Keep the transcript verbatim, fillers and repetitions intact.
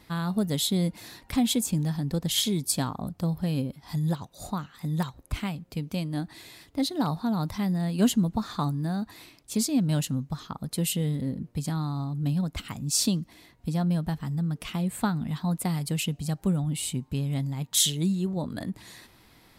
啊，或者是看事情的很多的视角都会很老化很老态，对不对呢？但是老化老态呢有什么不好呢？其实也没有什么不好，就是比较没有弹性，比较没有办法那么开放，然后再来就是比较不容许别人来质疑我们。